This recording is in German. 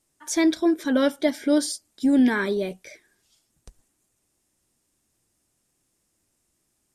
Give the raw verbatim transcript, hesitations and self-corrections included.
Im Stadtzentrum verläuft der Fluss Dunajec.